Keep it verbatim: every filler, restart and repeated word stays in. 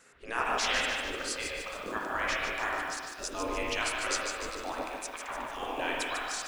He now checks the receipt for the preparation department as though he had just risen from his blankets after a long night's rest.